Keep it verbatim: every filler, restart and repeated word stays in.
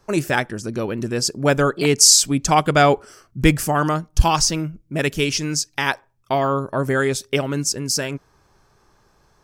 many factors that go into this, whether yeah. it's, we talk about big pharma tossing medications at our, our various ailments and saying,